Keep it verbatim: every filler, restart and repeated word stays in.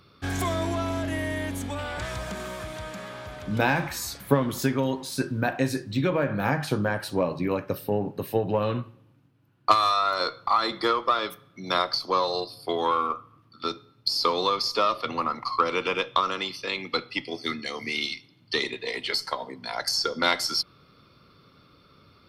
Max from Sigil, is it? Do you go by Max or Maxwell? Do you like the full the full blown? Uh, I go by Maxwell for the solo stuff and when I'm credited on anything. But people who know me day to day just call me Max. So Max is